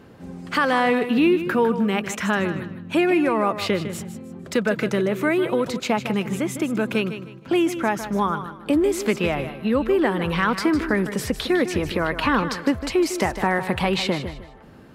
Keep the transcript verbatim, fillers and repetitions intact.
Hello, you've called Next Home. Here are your options. To book a delivery or to check an existing booking, please press one. In this video, you'll be learning how to improve the security of your account with two-step verification.